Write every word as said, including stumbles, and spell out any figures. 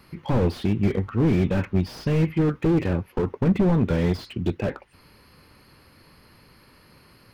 policy, you agree that we save your data for twenty-one days to detect